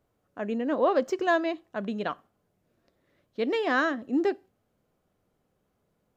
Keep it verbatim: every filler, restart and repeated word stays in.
அப்படின்னு. ஓ வச்சுக்கலாமே அப்படிங்கிறான். என்னையா இந்த